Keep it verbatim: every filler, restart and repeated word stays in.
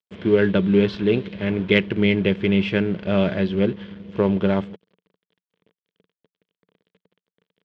Fuel W S link and get main definition uh, as well from graph.